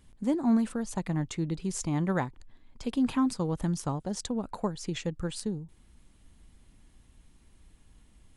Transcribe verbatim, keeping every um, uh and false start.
Then only for a second or two did he stand erect, taking counsel with himself as to what course he should pursue.